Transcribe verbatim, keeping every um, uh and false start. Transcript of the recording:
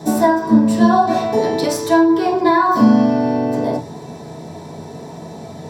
self-control, but I'm just drunk enough.